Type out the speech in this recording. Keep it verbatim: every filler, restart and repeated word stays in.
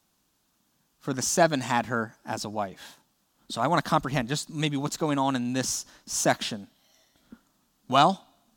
for the seven had her as a wife. So I want to comprehend just maybe what's going on in this section. Well,